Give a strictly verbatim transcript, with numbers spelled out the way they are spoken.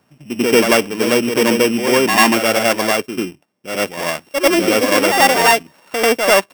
Because, like the lady said on Baby Boy, mama gotta have a life too. That's why. So we just have to, like, pull yourself